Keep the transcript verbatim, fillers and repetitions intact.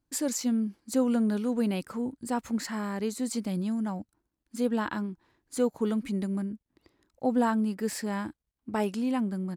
बोसोरसिम जौ लोंनो लुबैनायखौ जाफुंसारै जुजिनायनि उनाव जेब्ला आं जौखौ लोंफिनदोंमोन, अब्ला आंनि गोसोआ बायग्लिलांदोंमोन।